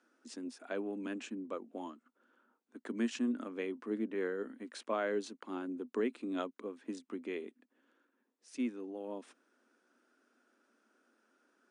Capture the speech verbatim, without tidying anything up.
Since I will mention but one. The commission of a brigadier expires upon the breaking up of his brigade. See the law of